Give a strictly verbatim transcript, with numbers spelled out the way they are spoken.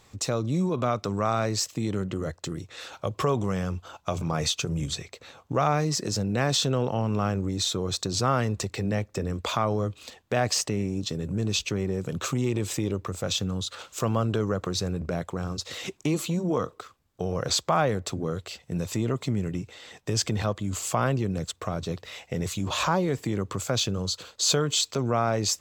tell you about the Rise Theater Directory, a program of Maestro Music. Rise is a national online resource designed to connect and empower backstage and administrative and creative theater professionals from underrepresented backgrounds. If you work or aspire to work in the theater community, this can help you find your next project. And if you hire theater professionals, search the Rise